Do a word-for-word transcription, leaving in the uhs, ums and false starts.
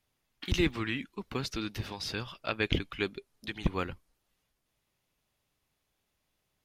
Il évolue au poste de défenseur avec le club de Millwall.